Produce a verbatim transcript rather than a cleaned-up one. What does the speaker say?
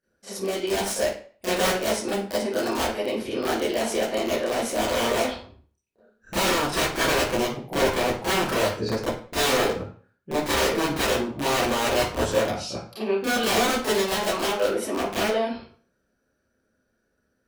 mediassa, jonka jälkeen mä hyppäsin tuonne Marketing Finlandille ja sieltä tein erilaisia rooleja. Haluan sä kerrata kuulkaa konkreettisesta töitä. Ympäri maailmaa rappuserässä. Kyllä, ajattelin nähdä mahdollisimman paljon.